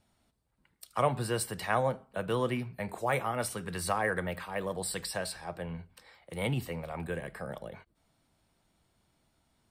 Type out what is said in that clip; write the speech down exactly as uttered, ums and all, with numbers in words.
I don't possess the talent, ability, and quite honestly, the desire to make high-level success happen in anything that I'm good at currently.